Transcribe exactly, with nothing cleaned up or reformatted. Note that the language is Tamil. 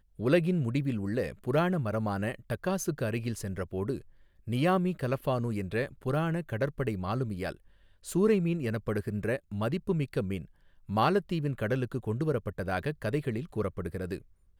உலகின் முடிவில் உள்ள புராண மரமான டகாஸுக்கு அருகில் சென்றபோது நியாமி கலஃபானு என்ற புராண கடற்படை மாலுமியால் சூறைமீன் எனப்படுகின்ற மதிப்புமிக்க மீன் மாலத்தீவின் கடலுக்கு கொண்டுவரப்பட்டதாகக் கதைகளில் கூறப்படுகிறது.